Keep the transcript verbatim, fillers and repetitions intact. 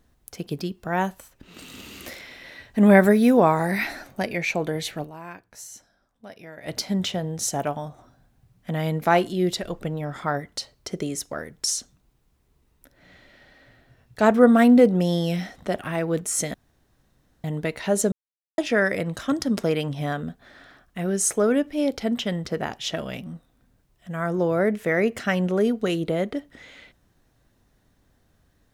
Take a deep breath. And wherever you are, let your shoulders relax. Let your attention settle. And I invite you to open your heart to these words. God reminded me that I would sin. And because of my pleasure in contemplating him, I was slow to pay attention to that showing. And our Lord very kindly waited